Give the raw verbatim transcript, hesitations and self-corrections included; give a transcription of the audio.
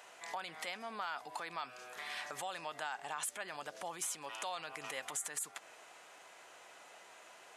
onim temama u kojima volimo da raspravljamo, da povisimo ton, gde postoje su